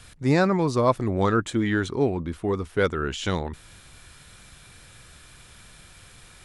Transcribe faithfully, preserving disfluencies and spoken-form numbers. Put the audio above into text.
The animal is often one or two years old before the feather is shown.